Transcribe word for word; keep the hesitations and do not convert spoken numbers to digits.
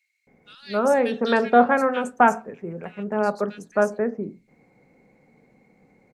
Ay, ¿no? Y se me expertos en antojan los unos pastes. pastes, y la gente va por sus Pastes. pastes y